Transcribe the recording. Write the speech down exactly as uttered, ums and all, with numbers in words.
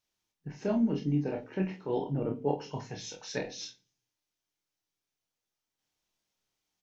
The film was neither a critical nor a box office success.